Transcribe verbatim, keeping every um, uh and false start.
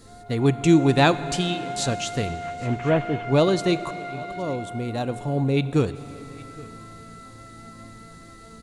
They would do without tea and such things, and dress as well as they could in clothes made out of homemade goods.